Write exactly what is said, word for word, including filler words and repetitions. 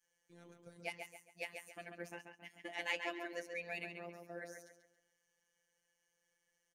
Yes, yes, one hundred percent. And I come from this screenwriting world first.